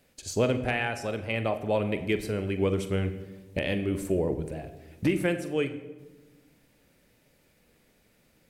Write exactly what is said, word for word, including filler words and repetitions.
Just let him pass, let him hand off the ball to Nick Gibson and Lee Witherspoon and move forward with that. Defensively,